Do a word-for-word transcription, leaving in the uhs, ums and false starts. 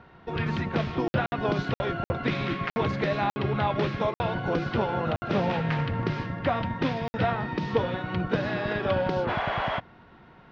Morirse capturado estoy por ti, pues que la luna ha vuelto loco el corazón, capturado entero.